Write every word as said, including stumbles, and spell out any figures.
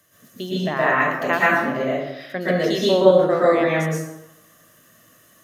feedback that Catherine did from the people, the programs,